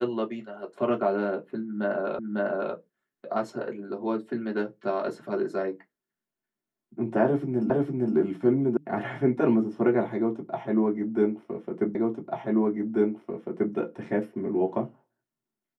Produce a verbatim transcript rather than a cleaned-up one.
يلا بينا هتفرج على فيلم فيلم عسل اللي هو الفيلم ده بتاع آسف على الإزعاج. انت عارف ان ال- عارف ان ال- الفيلم ده عارف انت لما تتفرج على حاجه وتبقى حلوه جدا ف- فتبدا وتبقى حلوه جدا ف- فتبدا تخاف من الواقع.